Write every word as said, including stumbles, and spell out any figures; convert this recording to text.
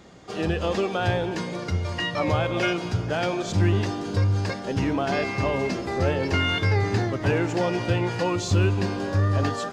Any other man, I might live down the street, and you might call me friend. But there's one thing for certain, and it's